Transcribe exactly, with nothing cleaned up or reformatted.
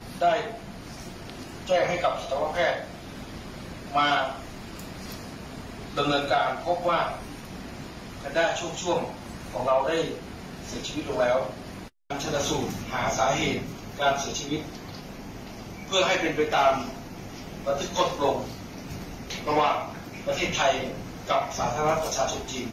ได้แจ้งให้กับสัตวแพทย์มาดำเนินการพบว่าแพนด้าช่วงๆของเราได้เสียชีวิตลงแล้วการชันสูตรหาสาเหตุการเสียชีวิตเพื่อให้เป็นไปตามบันทึกข้อตกลงระหว่างประเทศไทยกับสาธารณรัฐประชาชนจีน